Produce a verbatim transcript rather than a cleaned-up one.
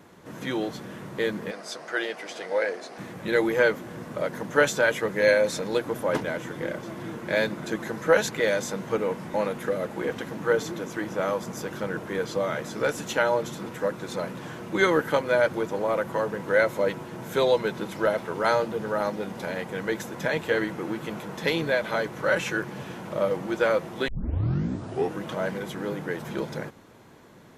fuels in, in some pretty interesting ways. You know, we have uh, compressed natural gas and liquefied natural gas. And to compress gas and put it on a truck, we have to compress it to three thousand six hundred P S I. So that's a challenge to the truck design. We overcome that with a lot of carbon graphite filament that's wrapped around and around the tank, and it makes the tank heavy, but we can contain that high pressure uh, without leaking over time, and it's a really great fuel tank.